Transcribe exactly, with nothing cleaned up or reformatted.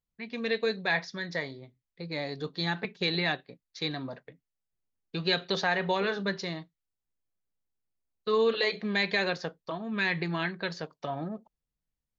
नहीं कि मेरे को एक बैट्समैन चाहिए, ठीक है, जो कि यहाँ पे खेले आके छह नंबर पे, क्योंकि अब तो सारे बॉलर्स बचे हैं। तो लाइक मैं क्या कर सकता हूँ, मैं डिमांड कर सकता हूँ